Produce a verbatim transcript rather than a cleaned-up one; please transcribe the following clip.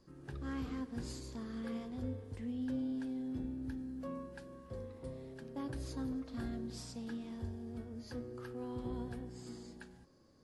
I have a silent dream that sometimes sails across